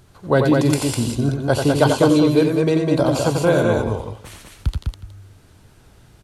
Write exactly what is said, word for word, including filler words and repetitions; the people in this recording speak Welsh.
Wedi diffyn, felly gallwn ni ddim mynd ar llyfrau yn ôl.